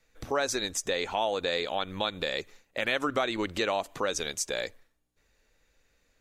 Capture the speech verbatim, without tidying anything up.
President's Day holiday on Monday, and everybody would get off President's Day.